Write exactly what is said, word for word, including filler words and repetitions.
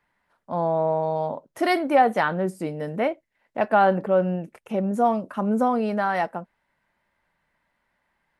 어, 트렌디하지 않을 수 있는데 약간 그런 감성, 감성이나 약간